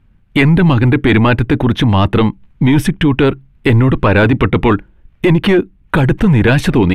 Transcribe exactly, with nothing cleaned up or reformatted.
എന്റെ മകന്റെ പെരുമാറ്റത്തെക്കുറിച്ച് മാത്രം മ്യൂസിക് ട്യൂട്ടർ എന്നോട് പരാതിപ്പെട്ടപ്പോൾ എനിക്ക് കടുത്ത നിരാശ തോന്നി.